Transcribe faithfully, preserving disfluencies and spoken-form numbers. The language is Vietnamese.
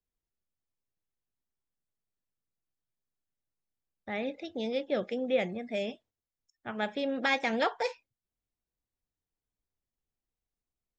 Đấy, thích những cái kiểu kinh điển như thế. Hoặc là phim Ba Chàng Ngốc ấy.